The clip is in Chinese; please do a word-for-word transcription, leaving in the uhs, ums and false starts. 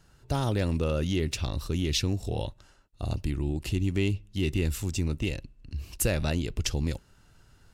大量的夜场和夜生活啊，比如 K T V、夜店附近的店，再晚也不愁没有。